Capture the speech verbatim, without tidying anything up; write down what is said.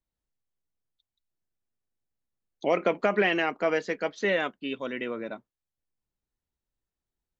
और कब का प्लान है आपका? वैसे कब से है आपकी हॉलीडे वगैरह?